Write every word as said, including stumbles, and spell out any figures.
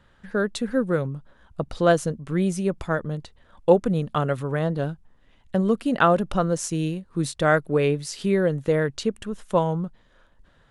her to her room, a pleasant, breezy apartment opening on a veranda, and looking out upon the sea, whose dark waves here and there tipped with foam